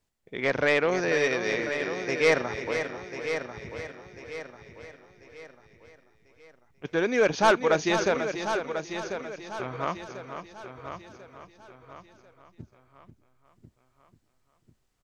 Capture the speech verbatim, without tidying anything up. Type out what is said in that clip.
guerreros de, de, de, de, de guerra, pues. De guerra, historia universal, por así decirlo, por así decirlo. Ajá, ajá, ajá.